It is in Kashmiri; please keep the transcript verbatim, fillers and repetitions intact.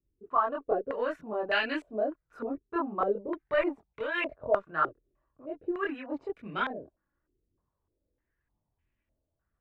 طوفانہٕ پتہٕ اوس مٲدانس منٛز ژھۄٹھ تہٕ ملبہٕ پٔزۍ پٲٹھۍ خوفناک۔ مےٚ پھیوٗر یہِ وٕچھِتھ من۔